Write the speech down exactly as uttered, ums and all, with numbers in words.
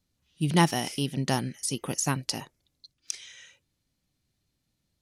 You've never even done Secret Santa.